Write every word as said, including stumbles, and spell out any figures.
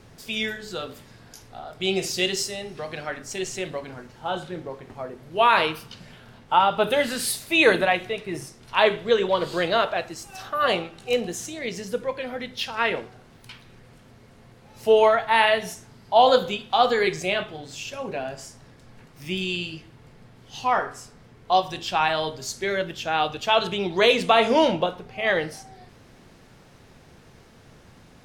fears of uh, being a citizen, brokenhearted citizen, brokenhearted husband, brokenhearted wife. Uh, but there's this fear that I think is, I really want to bring up at this time in the series is the brokenhearted child. For as all of the other examples showed us, the heart of the child, the spirit of the child, the child is being raised by whom but the parents.